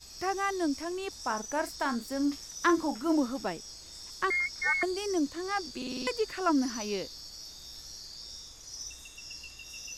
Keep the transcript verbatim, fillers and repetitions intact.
नोंथाङा नोंथांनि पार्कार स्टान्टजों आंखौ गोमोहोबाय। आं सानोदि नोंथाङा बेबादि खालामनो हायो।